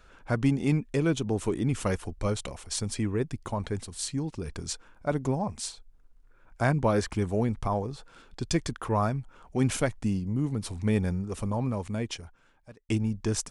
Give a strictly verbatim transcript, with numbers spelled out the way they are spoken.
have been ineligible for any faithful post office since he read the contents of sealed letters at a glance, and by his clairvoyant powers detected crime, or in fact the movements of men and the phenomena of nature, at any distance.